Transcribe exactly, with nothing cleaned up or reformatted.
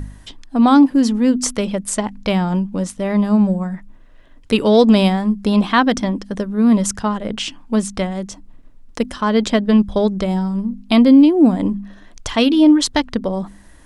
among whose roots they had sat down, was there no more. The old man, the inhabitant of the ruinous cottage, was dead. The cottage had been pulled down, and a new one, tidy and respectable,